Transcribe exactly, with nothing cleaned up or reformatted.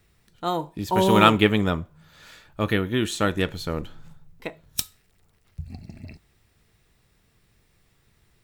Oh. Especially oh. when I'm giving them. Okay, we're going to start the episode.